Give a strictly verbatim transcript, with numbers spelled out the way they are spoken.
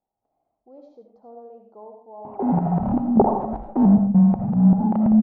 We should totally go for a walk.